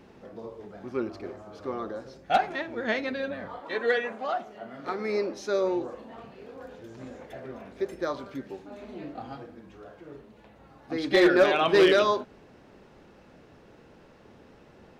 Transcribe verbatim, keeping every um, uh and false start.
with Lynyrd Skynyrd. What's going on, guys? Hi, man. We're hanging in there. Getting ready to play. I mean, so fifty thousand people. Uh-huh. They, I'm scared, they know, man. I'm they leaving. know.